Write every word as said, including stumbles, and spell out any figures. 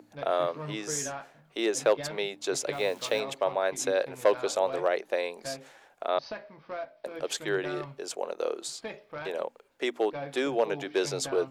Um, he's he has helped me just again change my mindset and focus on the right things. Um, and obscurity is one of those. You know, people do want to do business with